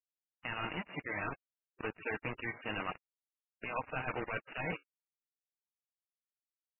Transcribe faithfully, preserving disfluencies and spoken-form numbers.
and on Instagram with Surfing Through Cinema. We also have a website,